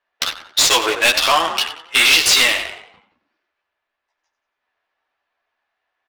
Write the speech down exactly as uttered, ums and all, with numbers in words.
Sauver notre ange et j'y tiens.